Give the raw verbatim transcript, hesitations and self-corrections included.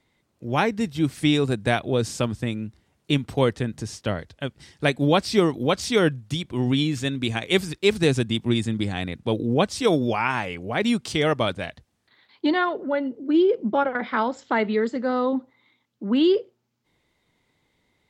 Why did you feel that that was something important to start? Uh, like, what's your what's your deep reason behind, if if there's a deep reason behind it, but what's your why? Why do you care about that? You know, when we bought our house five years ago, we